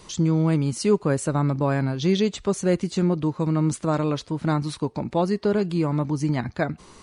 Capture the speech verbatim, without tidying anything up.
Današnju emisiju koja je sa vama Bojana Žižić posvetit ćemo duhovnom stvaralaštvu francuskog kompozitora Guillauma Buzinjaka.